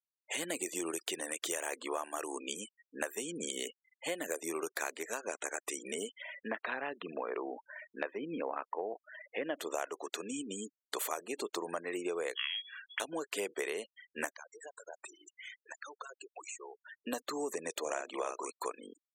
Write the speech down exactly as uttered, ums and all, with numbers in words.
Hena gĩthiũrũrĩ kĩnene kĩa rangi wa maruni na thĩiniĩ hena gathiũrũrĩ kangĩ ga gatagatĩ-inĩ na ka rangi mwerũ, na thĩiniĩ wako hena tũthandũkũ tũnini tũbangĩtwo tũrũmanĩrĩire wega, kamwe ke mbere na kangĩ gatagatĩ na kau kangĩ mũico, na tuothe nĩ twa rangi wa ngoikoni.